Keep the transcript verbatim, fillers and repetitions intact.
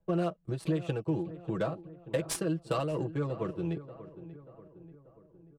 మన విశ్లేషణకు కూడా ఎక్సెల్ చాలా ఉపయోగపడుతుంది.